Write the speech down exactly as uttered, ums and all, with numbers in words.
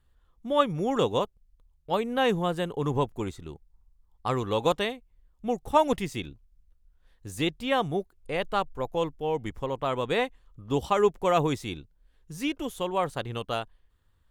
মই মোৰ লগত অন্যায় হোৱা যেন অনুভৱ কৰিছিলো আৰু লগতে মোৰ খং উঠিছিল যেতিয়া মোক এটা প্ৰকল্পৰ বিফলতাৰ বাবে দোষাৰোপ কৰা হৈছিল যিটো চলোৱাৰ স্বাধীনতা